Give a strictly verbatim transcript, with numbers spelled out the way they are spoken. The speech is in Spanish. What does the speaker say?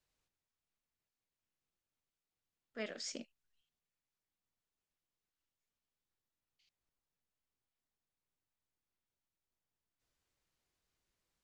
pero sí.